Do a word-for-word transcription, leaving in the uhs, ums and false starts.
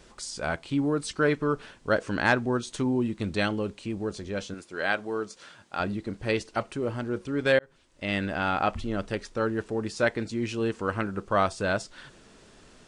Uh, keyword scraper right from AdWords tool. You can download keyword suggestions through AdWords. Uh, you can paste up to one hundred through there, and uh, up to, you know, it takes thirty or forty seconds usually for one hundred to process.